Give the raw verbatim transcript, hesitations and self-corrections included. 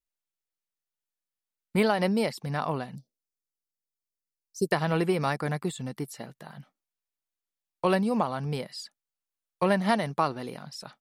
Millainen mies minä olen? Sitä hän oli viime aikoina kysynyt itseltään. Olen Jumalan mies. Olen hänen palvelijansa,